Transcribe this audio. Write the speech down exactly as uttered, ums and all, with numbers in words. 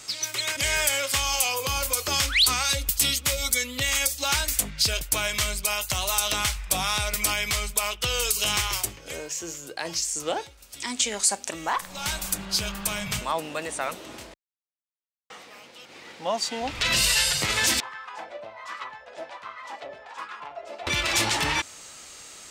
Ne xabar vatan, aytiş bugün ne plan? Çıkmayımız ba qalağa, barmaymız ba qızğa. Siz anchisiz ba? Ancha yo'qsab turma. Malum ba ne sağın? Malsın mı?